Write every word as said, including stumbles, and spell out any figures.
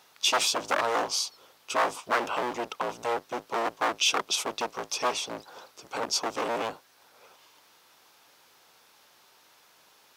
chiefs of the Isles drove one hundred of their people aboard ships for deportation to Pennsylvania.